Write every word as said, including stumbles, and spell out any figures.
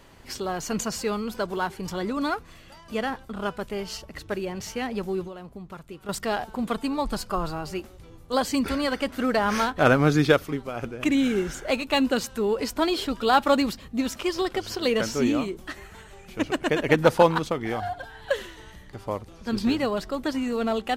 Les sensacions de volar fins a la Lluna, i ara repeteix experiència i avui ho volem compartir. Però és que compartim moltes coses i la sintonia d'aquest programa... Ara m'has deixat flipat, eh? Cris, eh, què cantes tu? És Toni Xuclà, però dius, dius què és la capçalera? Canto sí. Jo. Això, aquest, aquest de fons no sóc jo. Que fort. Doncs sí, mira, sí. Ho escoltes i diuen el Cat